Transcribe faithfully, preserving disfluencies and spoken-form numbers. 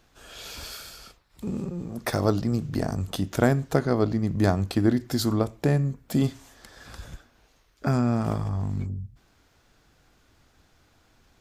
Mm, cavallini bianchi, trenta cavallini bianchi dritti sull'attenti. Ehm,